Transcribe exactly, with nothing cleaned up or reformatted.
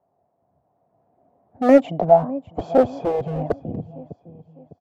Меч два. Все серии.